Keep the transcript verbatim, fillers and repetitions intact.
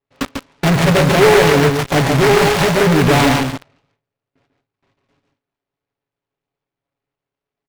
And for the glory of your heavenly realm.